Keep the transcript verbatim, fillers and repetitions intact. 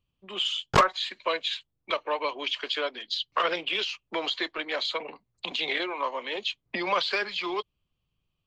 dos participantes da prova rústica Tiradentes. Além disso, vamos ter premiação em dinheiro novamente e uma série de outros